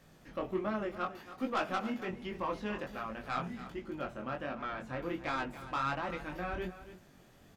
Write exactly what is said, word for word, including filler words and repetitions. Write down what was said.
ขอบคุณมากเลยครับคุณหวัดครับนี่เป็นกิฟต์วอเชอร์จากเรานะครับที่คุณหวัดสามารถจะมาใช้บริการสปาได้ในครั้งหน้าด้วย